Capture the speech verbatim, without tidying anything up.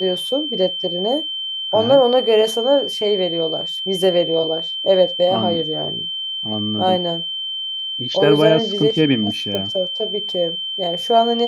ayarlıyorsun biletlerini. Onlar Aha, ona göre sana şey veriyorlar. Vize veriyorlar. Evet veya an, hayır yani. anladım. Aynen. O İşler yüzden bayağı hani vize sıkıntıya için binmiş ya. sıkıntı tabii ki. Yani şu an hani